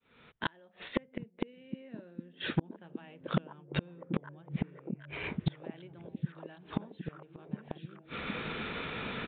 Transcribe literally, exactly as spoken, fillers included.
Alors cet été, euh, je pense que ça va être un peu, pour moi, c'est, je vais aller dans le sud de la France, je vais aller voir ma famille.